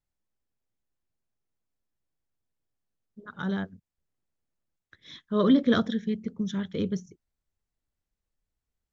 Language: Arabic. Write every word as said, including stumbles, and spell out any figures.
لا لا. هو اقول لك القطر فاتك ومش عارفه ايه بس.